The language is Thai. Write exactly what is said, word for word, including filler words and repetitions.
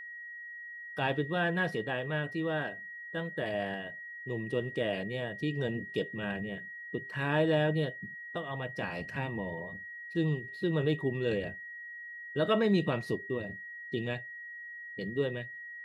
กลายเป็นว่าน่าเสียดายมากที่ว่าตั้งแต่หนุ่มจนแก่เนี่ยที่เงินเก็บมาเนี่ยสุดท้ายแล้วเนี่ยต้องเอามาจ่ายค่าหมอซึ่งซึ่งมันไม่คุ้มเลยอ่ะแล้วก็ไม่มีความสุขด้วยจริงไหมเห็นด้วยไหม